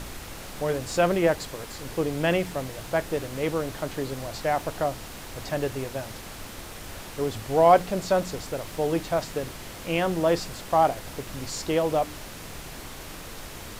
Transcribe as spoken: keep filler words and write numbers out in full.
More than seventy experts, including many from the affected and neighboring countries in West Africa, attended the event. There was broad consensus that a fully tested and licensed product that can be scaled up